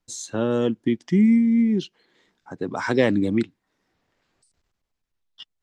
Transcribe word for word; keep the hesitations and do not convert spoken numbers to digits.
أسهل بكتير، هتبقى حاجة يعني جميلة.